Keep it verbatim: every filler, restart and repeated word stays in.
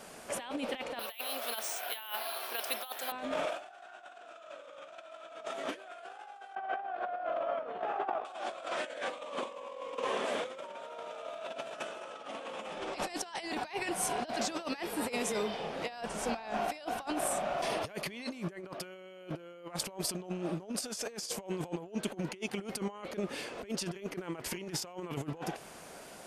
ik zelf niet direct aan denken van dat, ja, voor dat voetbal te gaan. Ik vind het wel indrukwekkend dat er zoveel mensen zijn zo. Ja, het is maar veel fans. Ja, ik weet het niet. Ik denk dat de, de West-Vlaamse non-nonsense is van, van gewoon te komen kijken, leuk te maken, pintje drinken en met vrienden samen naar de voetbal te